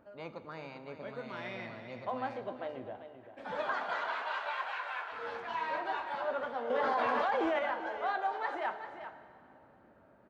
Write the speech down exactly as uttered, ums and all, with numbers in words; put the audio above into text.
Dia ikut main, dia ikut, oh, ikut main. main. Dia ikut oh, main. Masih ikut main juga. Oh iya ya. Oh, dong Mas ya.